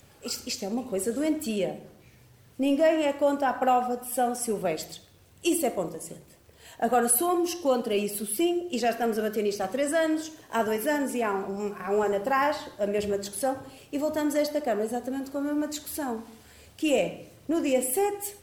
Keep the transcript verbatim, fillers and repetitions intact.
Isto, isto é uma coisa doentia. Ninguém é contra a prova de São Silvestre. Isso é ponto assente. Agora, somos contra isso sim, e já estamos a bater nisto há três anos, há dois anos e há um, há um ano atrás, a mesma discussão, e voltamos a esta Câmara exatamente com a mesma discussão, que é, no dia sete